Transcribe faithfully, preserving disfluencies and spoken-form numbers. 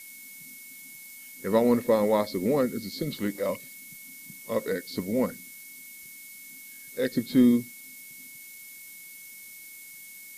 If I want to find y sub one, it's essentially f of x sub one. X sub two